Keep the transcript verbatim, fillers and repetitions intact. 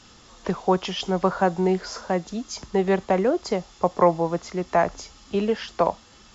Ты хочешь на выходных сходить на вертолете попробовать летать или что?